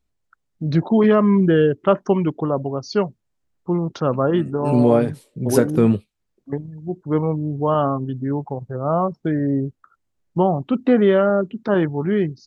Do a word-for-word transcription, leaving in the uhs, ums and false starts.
Du coup, il y a même des plateformes de collaboration pour le travail. Ouais, Donc, oui, exactement. oui, vous pouvez même vous voir en vidéoconférence. Et bon, tout est là, tout a évolué.